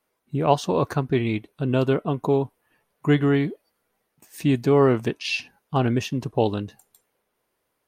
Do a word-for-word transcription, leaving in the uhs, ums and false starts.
He also accompanied another uncle, Grigory Fyodorovich, on a mission to Poland.